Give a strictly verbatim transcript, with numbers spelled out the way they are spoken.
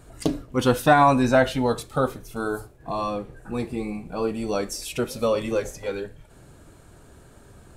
which I found is actually works perfect for uh, linking L E D lights, strips of L E D lights together.